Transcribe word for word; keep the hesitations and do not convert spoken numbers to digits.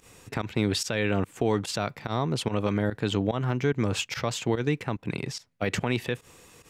The company was cited on Forbes dot com as one of America's one hundred most trustworthy companies. By twenty fifteen,